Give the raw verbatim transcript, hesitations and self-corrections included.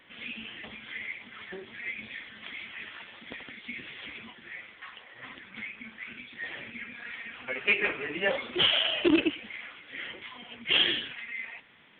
¿Por qué te